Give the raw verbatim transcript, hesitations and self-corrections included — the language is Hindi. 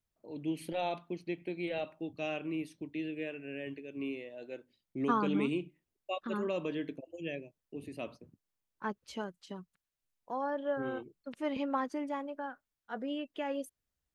और दूसरा आप कुछ देखते हो कि आपको कार नहीं स्कूटीज वगैरह रेंट करनी है अगर हाँ लोकल में हाँ ही, तो आपका हाँ। थोड़ा बजट कम हो जाएगा उस हिसाब से। अच्छा अच्छा। और अ, हम्म। तो फिर हिमाचल जाने का अभी क्या ये